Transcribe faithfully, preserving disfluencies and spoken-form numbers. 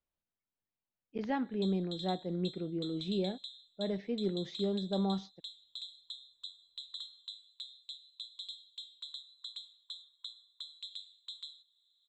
És àmpliament usat en microbiologia per a fer dilucions de mostres.